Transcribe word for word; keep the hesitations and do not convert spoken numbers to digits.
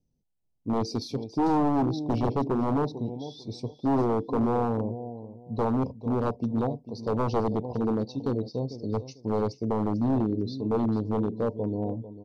Mais c'est surtout, ce que j'ai fait pour le moment, c'est surtout euh, comment euh, dormir plus rapidement, parce qu'avant j'avais des problématiques avec ça, c'est-à-dire que je pouvais rester dans le lit et le sommeil ne venait pas pendant